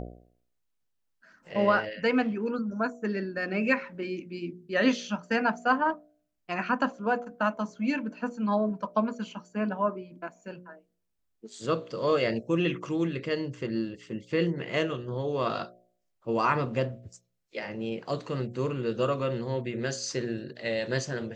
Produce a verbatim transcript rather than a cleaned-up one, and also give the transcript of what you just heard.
هو آآ دايمًا بيقولوا الممثل الناجح بي بي بيعيش الشخصية نفسها، يعني حتى في الوقت بتاع التصوير بتحس إن هو متقمص الشخصية اللي هو بيمثلها يعني. بالضبط آه، يعني كل الcrew اللي كان في ال في الفيلم قالوا إن هو هو أعمى بجد، يعني أتقن الدور لدرجة إن هو بيمثل آآ مثلًا